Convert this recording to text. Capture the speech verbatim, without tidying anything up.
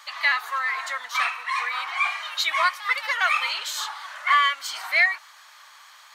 Uh, for a German Shepherd breed. She works pretty good on leash. Um, she's very